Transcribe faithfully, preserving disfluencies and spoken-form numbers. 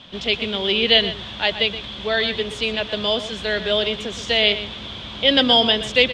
and taking the lead. And I think where you've been seeing that the most is their ability to stay in the moment, stay